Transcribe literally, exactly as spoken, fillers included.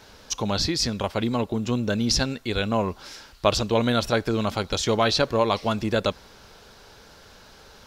dos coma sis si ens referim al conjunt de Nissan i Renault. Percentualment es tracta d'una afectació baixa, però la quantitat